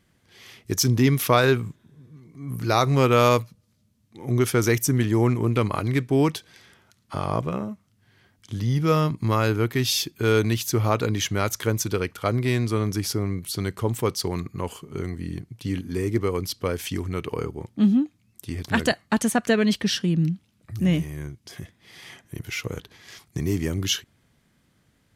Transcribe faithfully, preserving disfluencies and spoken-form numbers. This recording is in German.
Jetzt in dem Fall lagen wir da ungefähr sechzehn Millionen unterm Angebot, aber lieber mal wirklich äh, nicht zu hart an die Schmerzgrenze direkt rangehen, sondern sich so, so eine Komfortzone noch irgendwie, die läge bei uns bei vierhundert Euro. Mhm. Die hätten ach, da, ach, das habt ihr aber nicht geschrieben? Nee. Nee, nee bescheuert. Nee, nee, wir haben geschrieben.